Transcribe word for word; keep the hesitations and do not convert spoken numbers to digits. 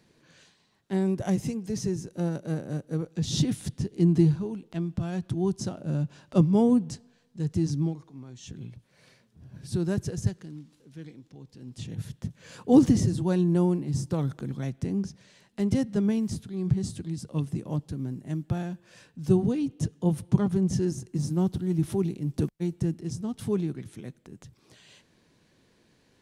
And I think this is a, a, a shift in the whole empire towards a, a mode that is more commercial. So that's a second very important shift. All this is well-known historical writings, and yet the mainstream histories of the Ottoman Empire, the weight of provinces is not really fully integrated, is not fully reflected.